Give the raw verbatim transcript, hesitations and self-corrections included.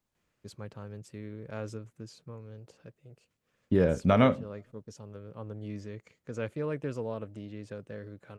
focus my time into as of this moment. I think. Yeah, no, no. I feel like focus on the on the music because I feel like there's a lot of D Js out there who kind